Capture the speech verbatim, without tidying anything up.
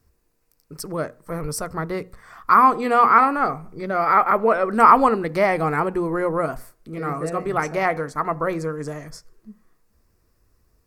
It's what, for him to suck my dick? I don't, you know, I don't know. You know, I, I want, no, I want him to gag on it. I'm going to do it real rough. You know, it's going to be like gaggers. I'm going to brazier his ass.